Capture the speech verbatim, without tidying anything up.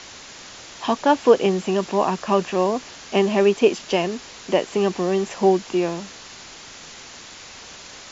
hawker food in Singapore are cultural and heritage gem that Singaporeans hold dear